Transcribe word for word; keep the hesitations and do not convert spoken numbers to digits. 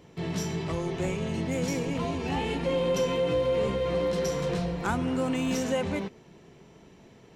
Oh baby, I'm gonna use every